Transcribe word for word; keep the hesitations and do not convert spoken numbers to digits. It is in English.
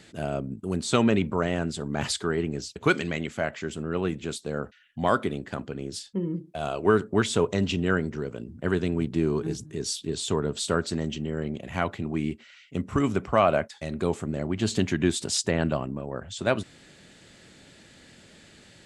Um, when so many brands are masquerading as equipment manufacturers and really just their marketing companies, mm. uh, we're we're so engineering driven. Everything we do mm. is is is sort of starts in engineering, and how can we improve the product and go from there. We just introduced a stand-on mower, so that was